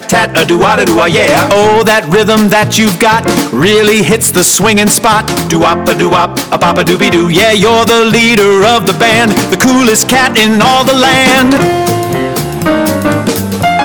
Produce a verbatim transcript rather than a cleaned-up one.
tat-a-doo-ah-da-doo-ah, yeah. Oh, that rhythm that you've got really hits the swinging spot. Do-wop-a-doo-wop, a-pop-a-doobie-doo, yeah, you're the leader of the band, the coolest cat in all the land.